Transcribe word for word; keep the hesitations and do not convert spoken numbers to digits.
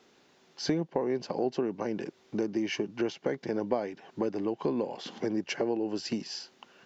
Singaporeans are also reminded that they should respect and abide by the local laws when they travel overseas